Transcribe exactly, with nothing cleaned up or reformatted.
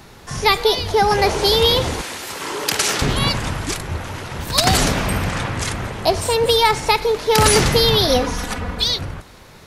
Not get killed in the series. It's gonna be our second kill in the series.